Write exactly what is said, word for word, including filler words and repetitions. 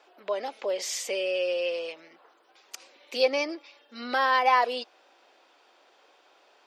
bueno, pues eh, tienen maravillosos